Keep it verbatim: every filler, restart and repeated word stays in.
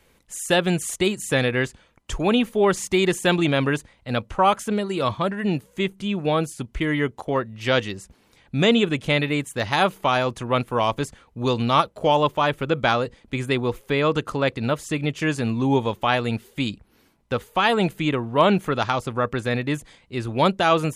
seven state senators, twenty-four state assembly members, and approximately one hundred fifty-one Superior Court judges. Many of the candidates that have filed to run for office will not qualify for the ballot because they will fail to collect enough signatures in lieu of a filing fee. The filing fee to run for the House of Representatives is one thousand